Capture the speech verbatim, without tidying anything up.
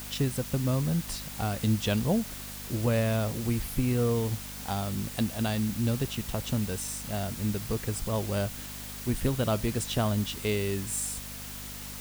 patches at the moment uh, in general, where we feel, um, and, and I know that you touch on this uh, in the book as well, where we feel that our biggest challenge is